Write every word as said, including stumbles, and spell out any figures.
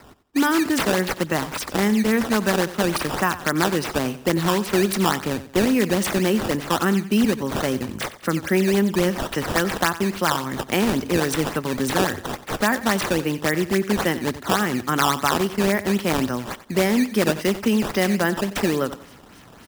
Mom deserves the best, and there's no better place to shop for Mother's Day than Whole Foods Market. They're your destination for unbeatable savings, from premium gifts to show-stopping flowers and irresistible desserts. Start by saving thirty-three percent with Prime on all body care and candles. Then get a fifteen-stem bunch of tulips.